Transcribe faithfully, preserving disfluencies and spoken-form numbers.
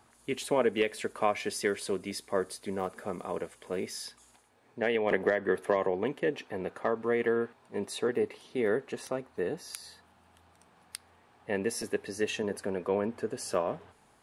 You just want to be extra cautious here so these parts do not come out of place. Now you want to grab your throttle linkage and the carburetor, insert it here just like this. And this is the position it's going to go into the saw.